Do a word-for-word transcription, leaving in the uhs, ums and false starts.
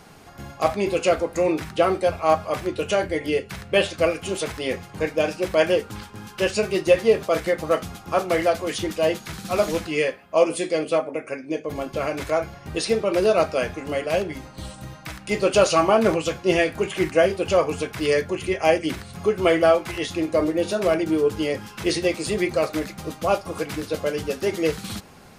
अपनी त्वचा को टोन जानकर आप अपनी त्वचा के लिए बेस्ट कलर चुन सकती हैं। खरीदारी से पहले टेस्टर के जरिए परखे प्रोडक्ट। हर महिला को स्किन टाइप अलग होती है और उसी के अनुसार प्रोडक्ट खरीदने पर मनचाहा निखार स्किन पर नजर आता है। कुछ महिलाएं भी की त्वचा सामान्य हो सकती है, कुछ की ड्राई त्वचा हो सकती है, कुछ की ऑयली, कुछ महिलाओं की स्किन कॉम्बिनेशन वाली भी होती है। इसलिए किसी भी कॉस्मेटिक उत्पाद को खरीदने से पहले यह देख ले